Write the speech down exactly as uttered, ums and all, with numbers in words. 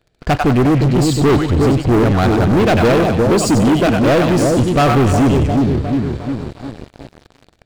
Capoeira de Biscoitos, inclui a marca Mirabel, Recebida, Elvis e Pavesile.